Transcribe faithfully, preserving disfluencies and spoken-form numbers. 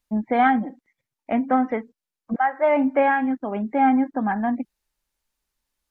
quince años. Entonces, más de veinte años o veinte años tomando anticonceptivos